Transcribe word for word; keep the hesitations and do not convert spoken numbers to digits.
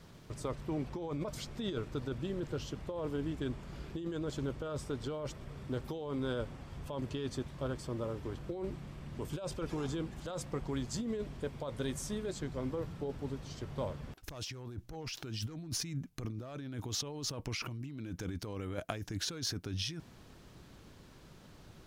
Përcaktuar kohën më të vështirë të dëbimit të shqiptarëve vitin një mijë e nëntëqind e pesëdhjetë e gjashtë në kohën e famkeqit Aleksandar Argoqi. Unë po flas për korrigjim, flas për korrigjimin e padrejtësive që kanë bërë popullit shqiptar. Tha që hodhi poshtë të çdo mundësi për ndarjen e Kosovës apo shkëmbimin e territoreve. Ai theksoi se të gjithë